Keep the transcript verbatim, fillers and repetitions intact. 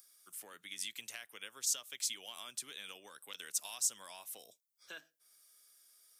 for it, because you can tack whatever suffix you want onto it and it'll work, whether it's awesome or awful.